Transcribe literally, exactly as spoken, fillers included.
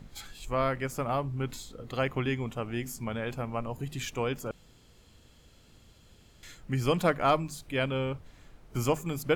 Ich war gestern Abend mit drei Kollegen unterwegs. Meine Eltern waren auch richtig stolz. Mich Sonntagabend gerne besoffen ins Bett